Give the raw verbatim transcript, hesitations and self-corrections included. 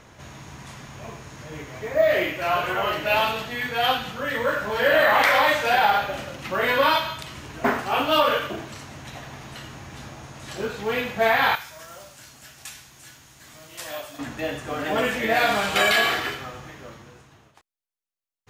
Okay, one thousand one, one thousand two, one thousand three, we're clear. I like that. Bring them up. Unload it. This wing pass. What did you have on there?